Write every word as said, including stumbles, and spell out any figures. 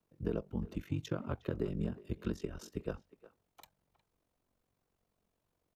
della Pontificia Accademia Ecclesiastica.